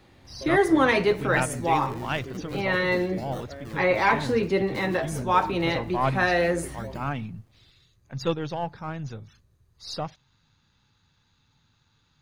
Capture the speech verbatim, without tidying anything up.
Here's one I did for a swap, and I actually didn't end up swapping it because are dying, and so there's all kinds of stuff